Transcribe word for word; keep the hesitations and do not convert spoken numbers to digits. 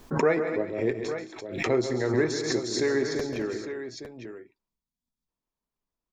Brake when hit, posing a risk of serious injury.